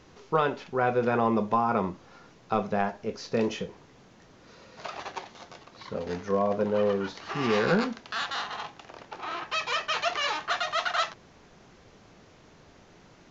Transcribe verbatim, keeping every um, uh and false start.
front rather than on the bottom of that extension. So we'll draw the nose here.